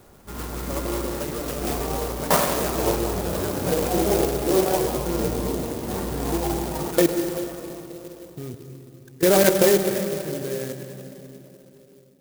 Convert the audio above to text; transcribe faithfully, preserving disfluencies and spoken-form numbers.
ايه رايك طيب